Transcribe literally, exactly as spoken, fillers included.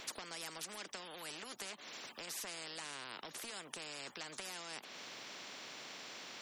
cuando hayamos muerto, o el lute, es eh, la opción que plantea